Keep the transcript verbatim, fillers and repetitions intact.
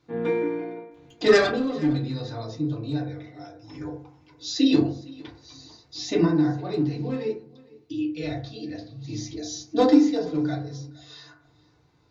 ¿Qué tal, amigos? Bienvenidos a la sintonía de Radio C I U, semana cuarenta y nueve, y he aquí las noticias, noticias locales.